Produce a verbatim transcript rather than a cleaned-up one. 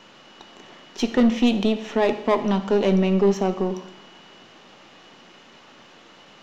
Chicken feet, deep fried pork knuckle and mango sago.